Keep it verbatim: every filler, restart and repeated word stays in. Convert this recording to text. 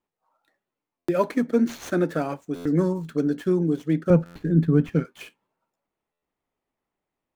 The occupant's cenotaph was removed when the tomb was repurposed into a church.